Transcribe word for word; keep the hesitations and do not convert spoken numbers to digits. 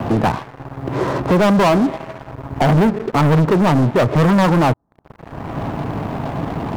제가 한번 어느, 아, 우리 때는 아니죠. 결혼하고 나서